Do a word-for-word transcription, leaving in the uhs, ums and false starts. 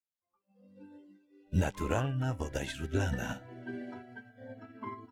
Naturalna woda źródlana.